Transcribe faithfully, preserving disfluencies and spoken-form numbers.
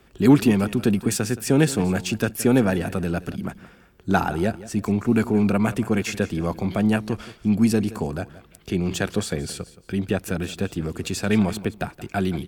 Le ultime battute di questa sezione sono una citazione variata della prima. L'aria si conclude con un drammatico recitativo accompagnato in guisa di coda, che in un certo senso rimpiazza il recitativo che ci saremmo aspettati all'inizio.